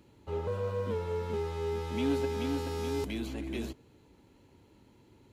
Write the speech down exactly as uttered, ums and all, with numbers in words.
Music, music, music is